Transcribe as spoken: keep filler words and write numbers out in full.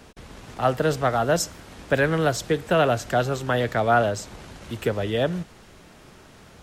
Altres vegades prenen l'aspecte de les cases mai acabades i que veiem